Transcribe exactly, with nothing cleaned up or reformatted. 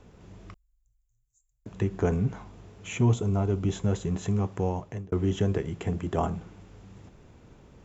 taken shows another business in Singapore and the vision that it can be done.